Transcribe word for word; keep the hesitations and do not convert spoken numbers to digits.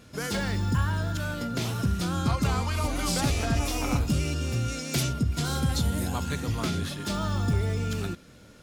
Baby. Oh, no, we don't do backpacks. My pickup line this shit.